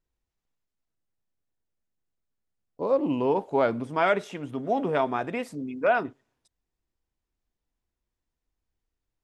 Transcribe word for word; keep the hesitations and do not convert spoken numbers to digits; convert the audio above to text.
Ô, louco, é um dos maiores times do mundo, o Real Madrid, se não me engano.